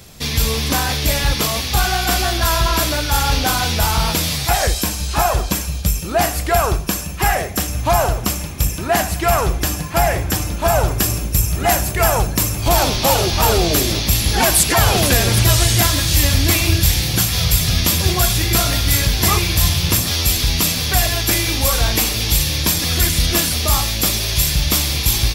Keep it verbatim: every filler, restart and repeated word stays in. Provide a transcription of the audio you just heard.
Let's go! Santa's coming down the chimney. What's he gonna give me? Better be what I need. The Christmas box.